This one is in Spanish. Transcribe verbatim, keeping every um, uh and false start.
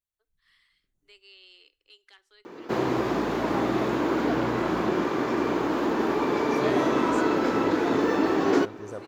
de que en caso de que hubiera una guerra. Sí, sí. Empieza